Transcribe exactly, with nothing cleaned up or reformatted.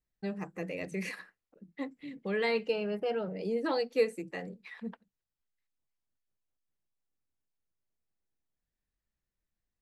오늘 봤다, 내가 지금. 온라인 게임의 새로운 인성을 키울 수 있다니.